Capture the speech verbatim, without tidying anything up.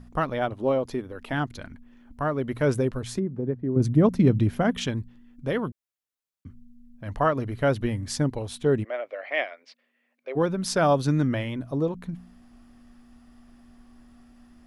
partly out of loyalty to their captain, partly because they perceived that if he was guilty of defection, they were, and partly because, being simple, sturdy men of their hands, they were themselves in the main a little confused.